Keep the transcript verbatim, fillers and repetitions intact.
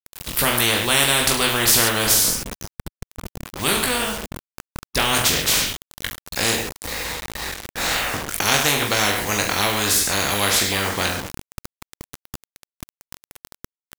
from the Atlanta delivery service, Luka Doncic. I, I think about when I was, I watched the game with my